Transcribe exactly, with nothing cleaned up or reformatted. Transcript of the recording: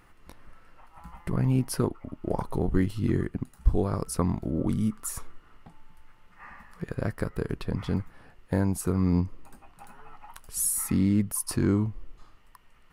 Do I need to walk over here and pull out some wheat? Yeah, that got their attention. And some seeds too.